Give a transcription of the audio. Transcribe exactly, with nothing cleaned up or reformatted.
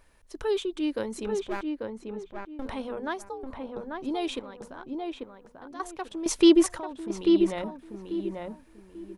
Suppose you do go and see Miss Brown. You go and see Miss Brown and pay her a nice long pay her a nice. You know she likes that. You know she likes that. And ask after Miss Phoebe's cold for me. You know. For me, you know.